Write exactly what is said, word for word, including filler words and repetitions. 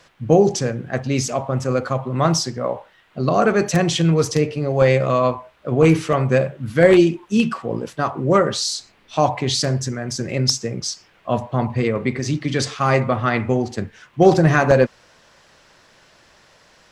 Bolton, at least up until a couple of months ago, a lot of attention was taken away of away from the very equal, if not worse, hawkish sentiments and instincts of Pompeo, because he could just hide behind Bolton. Bolton had that